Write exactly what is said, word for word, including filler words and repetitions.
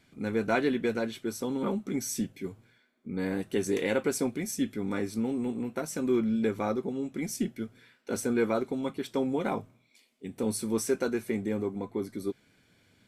Na verdade, a liberdade de expressão não é um princípio, né? Quer dizer, era para ser um princípio, mas não não não está sendo levado como um princípio. Está sendo levado como uma questão moral. Então, se você está defendendo alguma coisa que os outros